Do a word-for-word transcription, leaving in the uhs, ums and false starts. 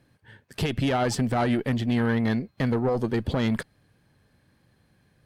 K P Is and value engineering and, and the role that they play in